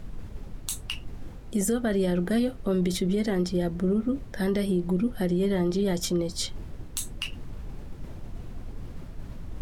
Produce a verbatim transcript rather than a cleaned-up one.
Izooba lyarugayo omu bicu by'erangi ya bururu kandi ahaiguru hariyo erangi ya kinekye.